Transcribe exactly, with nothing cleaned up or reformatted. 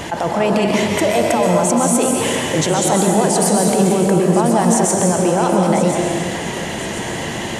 atau kredit ke akaun masing-masing. Penjelasan dibuat susulan timbul kebimbangan sesetengah pihak mengenai